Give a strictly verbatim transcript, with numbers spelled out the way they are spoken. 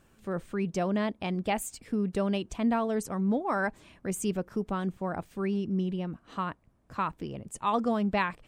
for a free donut, and guests who donate ten dollars or more receive a coupon for a free medium hot coffee. And it's all going back